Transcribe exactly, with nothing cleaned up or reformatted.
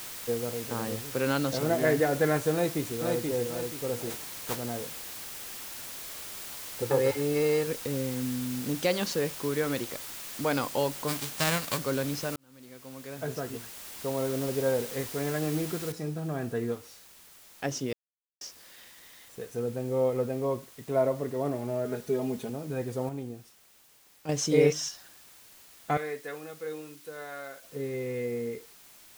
Ah, ya. Pero no, no sé. Eh, ya, te lancé una difícil. Una difícil, una difícil. Por así. A ver, eh, ¿en qué año se descubrió América? Bueno, o conquistaron o colonizaron América, como quieras decir. Exacto, como uno lo quiera ver. Fue en el año mil cuatrocientos noventa y dos. Así es. Sí, eso lo tengo, lo tengo claro porque, bueno, uno lo estudia mucho, ¿no? Desde que somos niños. Así eh, es. A ver, te hago una pregunta. Eh,